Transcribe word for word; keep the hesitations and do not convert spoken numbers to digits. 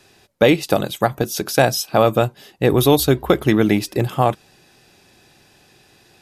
Based on its rapid success, however, it was also quickly released in hardcore.